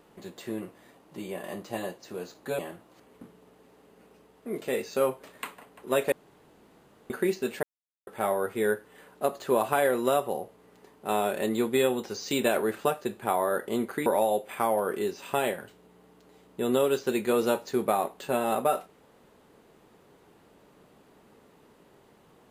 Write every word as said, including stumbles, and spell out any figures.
to tune the uh, antenna to as good as can. Okay, so like I increase the transfer power here up to a higher level, uh, and you'll be able to see that reflected power increase. Overall power is higher. You'll notice that it goes up to about uh, about